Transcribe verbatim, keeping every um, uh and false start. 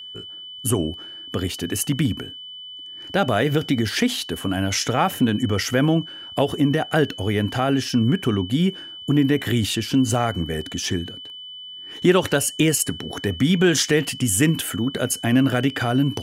So berichtet es die Bibel. Dabei wird die Geschichte von einer strafenden Überschwemmung auch in der altorientalischen Mythologie und in der griechischen Sagenwelt geschildert. Jedoch das erste Buch der Bibel stellt die Sintflut als einen radikalen Bruch